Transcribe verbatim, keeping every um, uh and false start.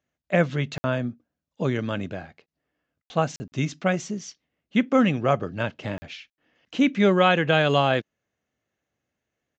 every time or your money back. Plus, at these prices, you're burning rubber, not cash. Keep your ride or die alive